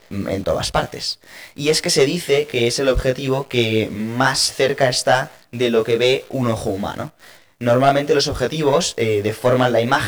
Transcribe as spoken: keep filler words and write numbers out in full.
en todas partes. Y es que se dice que es el objetivo que más cerca está de lo que ve un ojo humano. Normalmente los objetivos eh, deforman la imagen